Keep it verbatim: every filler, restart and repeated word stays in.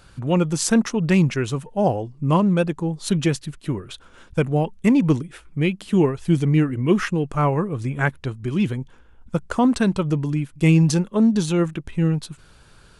One of the central dangers of all non-medical suggestive cures, that while any belief may cure through the mere emotional power of the act of believing, the content of the belief gains an undeserved appearance of